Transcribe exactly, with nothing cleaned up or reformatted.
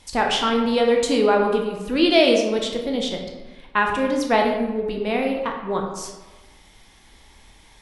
To outshine the other two, I will give you three days in which to finish it. After it is ready, we will be married at once.